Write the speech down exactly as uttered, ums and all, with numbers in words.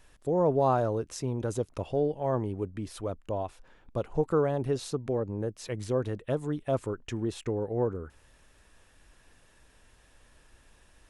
For a while it seemed as if the whole army would be swept off, but Hooker and his subordinates exerted every effort to restore order.